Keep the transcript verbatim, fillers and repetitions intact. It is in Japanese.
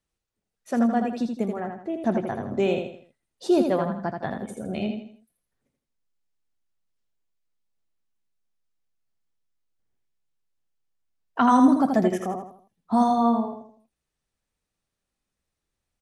その場で切ってもらって食べたので、冷えてはなかったんですよね。あ、甘かったですか？ああ。